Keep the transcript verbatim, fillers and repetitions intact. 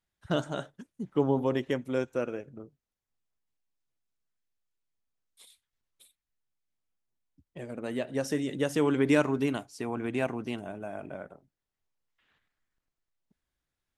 Como por ejemplo esta red, ¿no? Es verdad, ya, ya sería, ya se volvería rutina, se volvería rutina, la, la verdad.